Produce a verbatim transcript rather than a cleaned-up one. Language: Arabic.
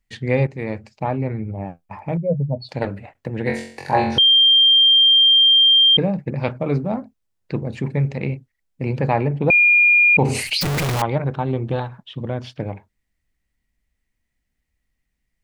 مش جاي ت- تتعلم حاجة تبقى تشتغل بيها، انت مش جاي تتعلم كده في الآخر خالص بقى، تبقى تشوف انت ايه اللي انت اتعلمته ده في فترة معينة تتعلم بيها شغلانة تشتغلها.